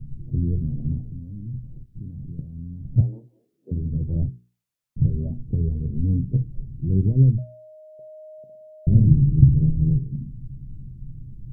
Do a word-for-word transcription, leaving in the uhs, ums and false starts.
La igualdad